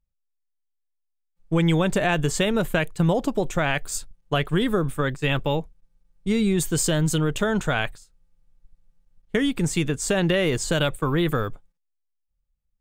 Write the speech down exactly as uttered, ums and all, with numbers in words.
When you want to add the same effect to multiple tracks, like reverb for example, you use the sends and return tracks. Here you can see that send A is set up for reverb.